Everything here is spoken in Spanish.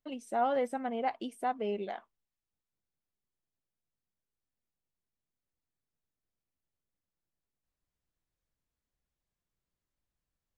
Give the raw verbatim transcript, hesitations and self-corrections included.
analizado de esa manera, Isabela.